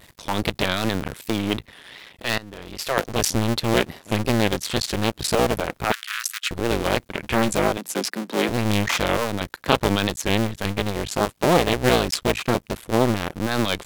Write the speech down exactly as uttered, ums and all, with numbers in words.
clunk it down in their feed, and uh, you start listening to it, thinking that it's just an episode of that podcast that you really like, but it turns out it's this completely new show, and like a couple minutes in, you're thinking to yourself, boy, they really switched up the format, and then like